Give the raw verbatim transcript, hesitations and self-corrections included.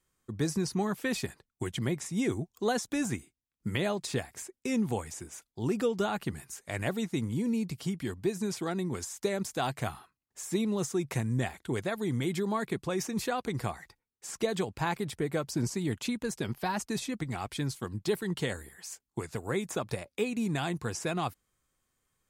your business more efficient, which makes you less busy. Mail checks, invoices, legal documents, and everything you need to keep your business running with Stamps dot com. Seamlessly connect with every major marketplace and shopping cart. Schedule package pickups and see your cheapest and fastest shipping options from different carriers, with rates up to eighty-nine percent off.